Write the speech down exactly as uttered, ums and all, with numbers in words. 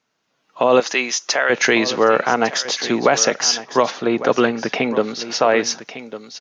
All of these territories were annexed to Wessex, roughly doubling the kingdom's size.